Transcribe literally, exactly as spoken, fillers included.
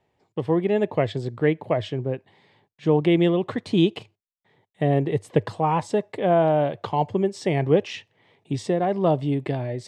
Before we get into the questions, a great question, but Joel gave me a little critique, and it's the classic uh, compliment sandwich. He said, "I love you guys.